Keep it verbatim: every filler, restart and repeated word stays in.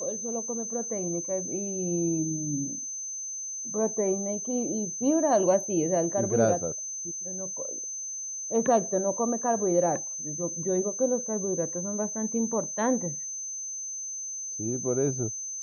él solo come proteína y, car- y, mm, proteína y, qui- y fibra, algo así, o sea, el Y carbohidrato. grasas. No, co- exacto, no come carbohidratos. Yo, yo digo que los carbohidratos son bastante importantes. Sí, por eso.